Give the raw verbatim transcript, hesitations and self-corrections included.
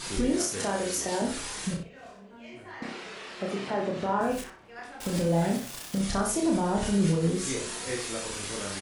Please start yourself. Vertical the bar in the leg and toss it about on the waist.